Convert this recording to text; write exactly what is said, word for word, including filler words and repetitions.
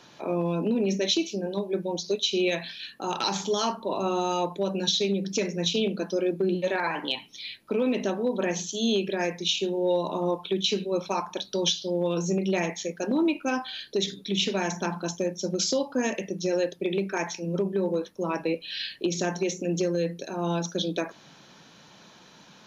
ну, незначительно, но в любом случае ослаб по отношению к тем значениям, которые были ранее. Кроме того, в России играет еще ключевой фактор то, что замедляется экономика, то есть ключевая ставка остается высокая, это делает привлекательным рублевые вклады и, соответственно, делает, скажем так,